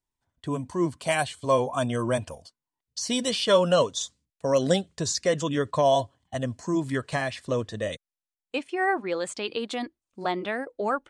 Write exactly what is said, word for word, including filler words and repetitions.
to improve cash flow on your rentals. See the show notes for a link to schedule your call and improve your cash flow today. If you're a real estate agent, lender, or